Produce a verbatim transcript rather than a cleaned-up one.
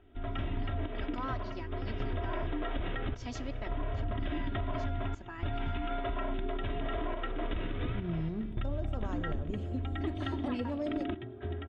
แล้วก็อีกอย่างหนึ่งก็คือว่าใช้ชีวิตแบบทำงานในช่วงความสบายเนี่ยค่ะอืมต้องเลือกสบายอยู่แล้วดิ อันนี้ก็ไม่มี